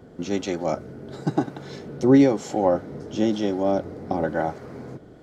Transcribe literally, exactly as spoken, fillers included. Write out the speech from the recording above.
J J Watt. three oh four, J J Watt autograph.